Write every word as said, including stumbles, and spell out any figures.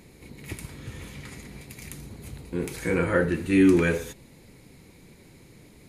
It's kind of hard to do with